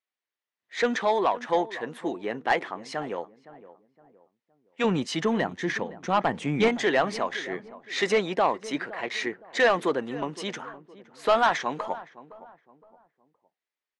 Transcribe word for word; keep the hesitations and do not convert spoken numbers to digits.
生抽、老抽、陈醋、盐、白糖、香油。用你其中两只手抓拌均匀，腌制两小时，时间一到即可开吃。这样做的柠檬鸡爪，酸辣爽口。